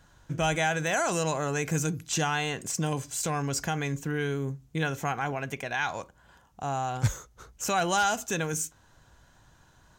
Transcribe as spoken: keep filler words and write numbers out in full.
bug out of there a little early because a giant snowstorm was coming through, you know, the front. I wanted to get out. Uh, so I left, and it was